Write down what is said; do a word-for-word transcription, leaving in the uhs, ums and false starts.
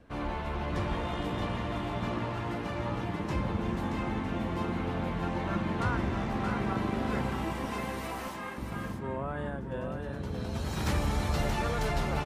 Buaya guys.